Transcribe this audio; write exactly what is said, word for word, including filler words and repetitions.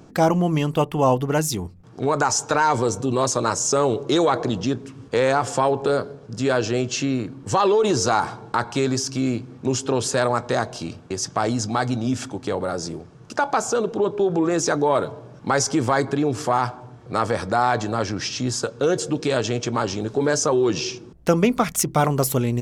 o momento atual do Brasil. Uma das travas da nossa nação, eu acredito, é a falta de a gente valorizar aqueles que nos trouxeram até aqui. Esse país magnífico que é o Brasil, que está passando por uma turbulência agora, mas que vai triunfar na verdade, na justiça, antes do que a gente imagina. E começa hoje. Também participaram da solenidade